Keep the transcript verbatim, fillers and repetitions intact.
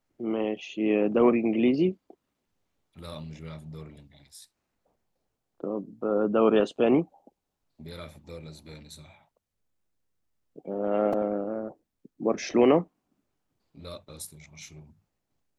ماشي. دوري انجليزي؟ لا مش بيلعب في الدوري الانجليزي. طب دوري اسباني؟ بيلعب في الدوري الاسباني صح. آه برشلونة؟ لا يا اسطى مش برشلونة.